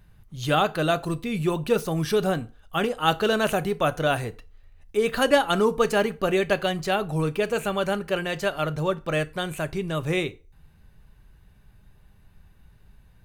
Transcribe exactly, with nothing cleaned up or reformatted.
या कलाकृती योग्य संशोधन आणि आकलनासाठी पात्र आहेत. एखाद्या अनौपचारिक पर्यटकांच्या घोळक्याचं समाधान करण्याच्या अर्धवट प्रयत्नांसाठी नव्हे.